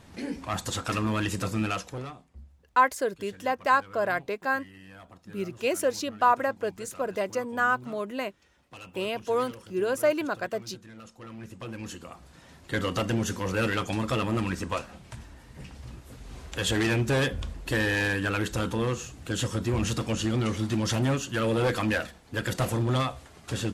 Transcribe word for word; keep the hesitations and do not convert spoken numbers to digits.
आठ सर्तींतल्या त्या कराटेकान भिरके सरशी बाबड्या प्रतिस्पर्ध्याचें नाक मोडलें तें पळोवन किळस आयली म्हाका ताची. Es evidente que ya a la vista de todos que ese objetivo no se está consiguiendo en los últimos años y algo debe cambiar, ya que esta fórmula que es el